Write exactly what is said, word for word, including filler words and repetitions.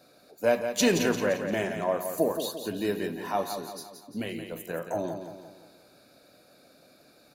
that gingerbread men are forced to live in houses made of their own.